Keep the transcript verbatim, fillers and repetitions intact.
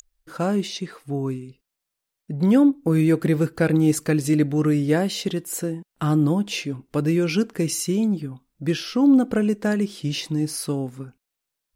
хающей хвоей. Днем у ее кривых корней скользили бурые ящерицы, а ночью, под ее жидкой сенью, бесшумно пролетали хищные совы.